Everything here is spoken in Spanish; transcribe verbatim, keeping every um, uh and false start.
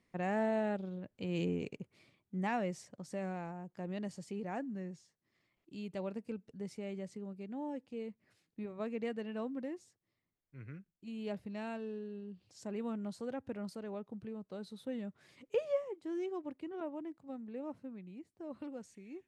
parar eh, naves, o sea, camiones así grandes. Y te acuerdas que él decía ella así como que no, es que mi papá quería tener hombres Ujú. y al final salimos nosotras, pero nosotros igual cumplimos todos esos sueños. Ella, yo digo, ¿por qué no la ponen como emblema feminista o algo así?